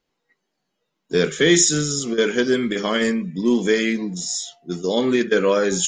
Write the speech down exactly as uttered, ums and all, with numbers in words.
Their faces were hidden behind blue veils, with only their eyes